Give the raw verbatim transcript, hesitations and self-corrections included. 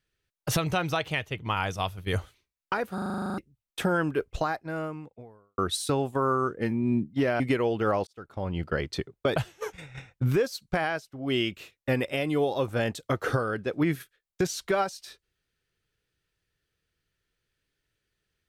Sometimes I can't take my eyes off of you. I've heard termed platinum or, or silver, and yeah, you get older, I'll start calling you gray too. But this past week, an annual event occurred that we've discussed